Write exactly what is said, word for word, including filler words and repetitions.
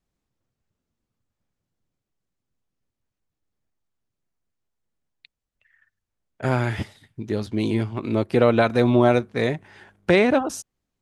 Ay, Dios mío, no quiero hablar de muerte, pero